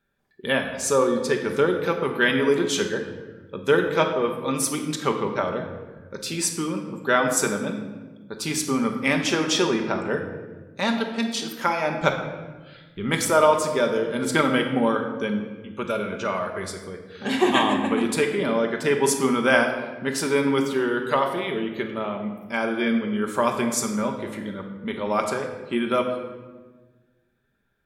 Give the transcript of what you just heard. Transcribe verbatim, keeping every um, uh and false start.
Yeah, so you take a third cup of granulated sugar, a third cup of unsweetened cocoa powder, a teaspoon of ground cinnamon, a teaspoon of ancho chili powder, and a pinch of cayenne pepper. You mix that all together, and it's going to make more than you put that in a jar, basically. Um, but you take, you know, like a tablespoon of that, mix it in with your coffee, or you can um, add it in when you're frothing some milk if you're going to make a latte. Heat it up.